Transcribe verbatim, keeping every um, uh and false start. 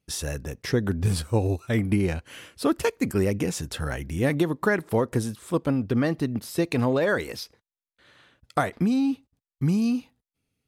said that triggered this whole idea. So technically, I guess it's her idea. I give her credit for it because it's flipping demented, sick, and hilarious. All right, me, me,